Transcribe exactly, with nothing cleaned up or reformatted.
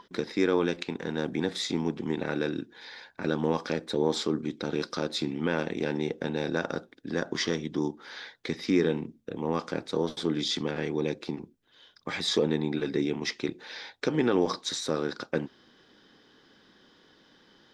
كثيرة، ولكن أنا بنفسي مدمن على ال... على مواقع التواصل بطريقة ما. يعني أنا لا أ- لا أشاهد كثيرا مواقع التواصل الاجتماعي، ولكن أحس أنني لدي مشكل. كم من الوقت تستغرق أنت